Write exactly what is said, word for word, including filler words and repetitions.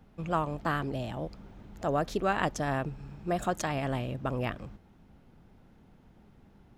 ลองตามแล้วแต่ว่าคิดว่าอาจจะไม่เข้าใจอะไรบางอย่าง